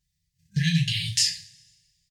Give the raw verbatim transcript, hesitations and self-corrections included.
Relegate.